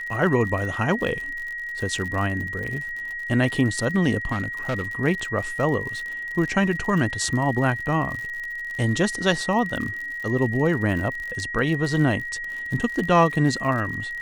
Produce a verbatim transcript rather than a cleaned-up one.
"I rode by the highway," said Sir Brian the Brave, "and I came suddenly upon a crowd of great rough fellows who were trying to torment a small black dog. And just as I saw them, a little boy ran up, as brave as a knight, and took the dog in his arms,